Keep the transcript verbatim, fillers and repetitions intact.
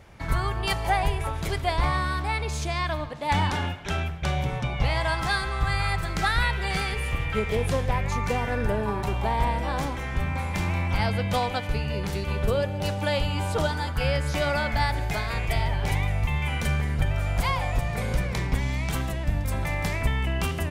Food in your place without any shadow of a doubt. You better learn where the line is. Yeah, there's a lot you gotta learn about. How's it gonna feel to be put in your place? Well, I guess you're about to find out.